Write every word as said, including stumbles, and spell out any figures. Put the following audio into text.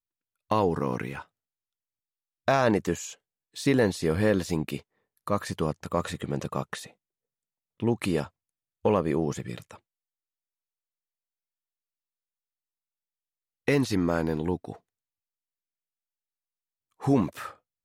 Auroria. Äänitys Silensio Helsinki kaksituhattakaksikymmentäkaksi. Lukija Olavi Uusivirta. Ensimmäinen luku. Hump